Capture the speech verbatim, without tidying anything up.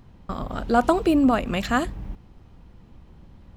อ๋อเราต้องบินบ่อยไหมคะ